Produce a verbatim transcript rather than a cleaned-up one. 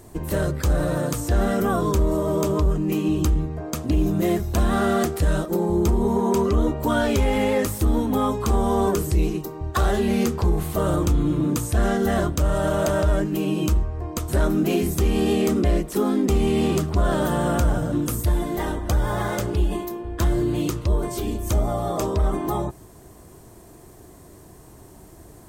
Takasaroni nimepata uhuru kwa Yesu Mwokozi, alikufa msalabani, dhambi zimetundikwa msalabani, alipojitoa